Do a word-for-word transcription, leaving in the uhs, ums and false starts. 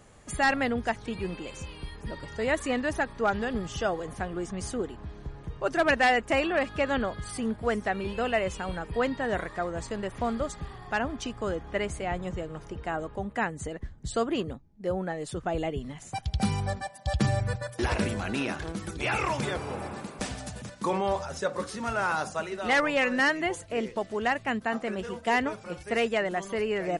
se arma en un castillo inglés. Lo que estoy haciendo es actuando en un show en San Luis, Missouri. Otra verdad de Taylor es que donó cincuenta mil dólares a una cuenta de recaudación de fondos para un chico de trece años diagnosticado con cáncer, sobrino de una de sus bailarinas. La rimanía. ¡Fierro, viejo! Como se aproxima la salida... Larry Hernández, el popular cantante mexicano, estrella de la serie de